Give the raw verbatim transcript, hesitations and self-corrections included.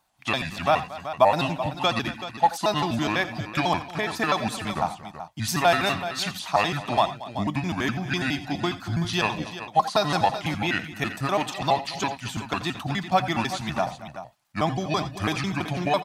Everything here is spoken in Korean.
있지만 많은 국가들이 확산 우려의 국경을 폐쇄하고 있습니다. 이스라엘은 십사 일 동안 모든 외국인의 입국을 금지하고 확산을 막기 위해 대테러 전화 추적 기술까지 도입하기로 했습니다. 영국은 대중교통과